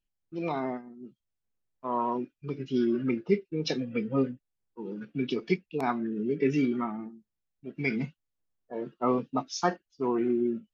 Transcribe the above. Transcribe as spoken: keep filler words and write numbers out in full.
Nhưng mà ờ, mình thì mình thích chạy một mình hơn. Ừ, mình kiểu thích làm những cái gì mà một mình ấy. Ờ, ờ, đọc sách rồi